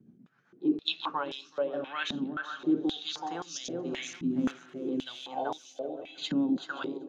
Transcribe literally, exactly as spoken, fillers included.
In Ukraine, Russian people still make mistakes in the old way.